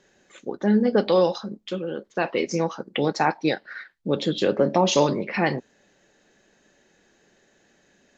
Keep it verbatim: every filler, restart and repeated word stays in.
服，但是那个都有很，就是在北京有很多家店，我就觉得到时候你看